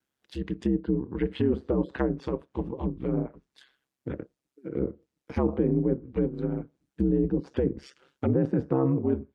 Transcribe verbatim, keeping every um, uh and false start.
G P T to refuse those kinds of, of, of uh, uh, uh, helping with, with uh, illegal things. And this is done with